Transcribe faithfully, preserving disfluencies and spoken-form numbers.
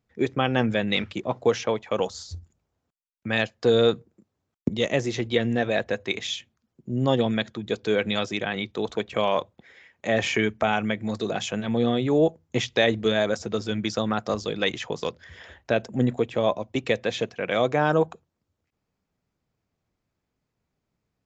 őt már nem venném ki, akkor se, hogyha rossz. Mert uh, ugye ez is egy ilyen neveltetés. Nagyon meg tudja törni az irányítót, hogyha első pár megmozdulása nem olyan jó, és te egyből elveszed az önbizalmát azzal, hogy le is hozod. Tehát mondjuk, hogyha a Pickett esetre reagálok,